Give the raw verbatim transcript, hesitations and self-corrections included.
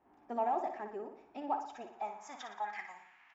The laurels that can't do, Ing Wat Street and 市政宫 Temple.